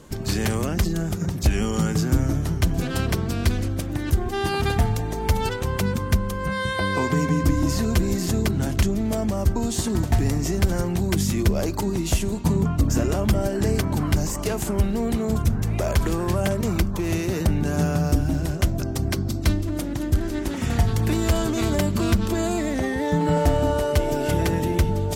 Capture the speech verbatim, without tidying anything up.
जेवा जा जेवा जा oh baby bizu bizu natuma mabusu penzi langu siwahi kuishuku salamu aleikum nasikia fununu bado wanipenda